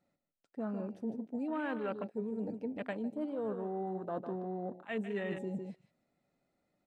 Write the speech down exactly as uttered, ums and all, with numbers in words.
그냥 조 보기만 해도 약간 배부른 느낌? 약간 인테리어로 나도 알지, 알지.